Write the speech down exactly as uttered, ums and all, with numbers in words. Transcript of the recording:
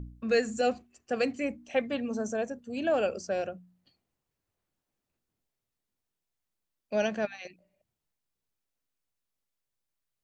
بالظبط. طب انت تحبي المسلسلات الطويلة ولا القصيرة؟ وانا كمان.